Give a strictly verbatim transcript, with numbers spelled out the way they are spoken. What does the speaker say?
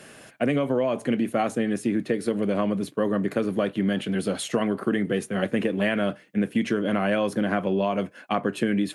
I think overall it's going to be fascinating to see who takes over the helm of this program because of, like you mentioned, there's a strong recruiting base there. I think Atlanta in the future of N I L is going to have a lot of opportunities